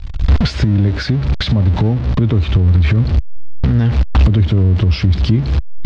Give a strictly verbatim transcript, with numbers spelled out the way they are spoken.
στη λέξη, σημαντικό, δεν το έχει το τέτοιο. Ναι. Δεν το έχει το, το Swift key.